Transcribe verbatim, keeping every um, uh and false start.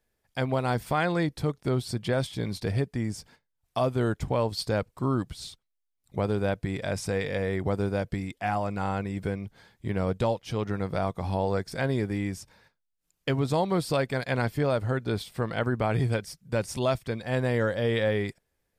And when I finally took those suggestions to hit these other twelve-step groups, whether that be S A A, whether that be Al-Anon even, you know, adult children of alcoholics, any of these, it was almost like, and I feel I've heard this from everybody that's that's left an N A or A A,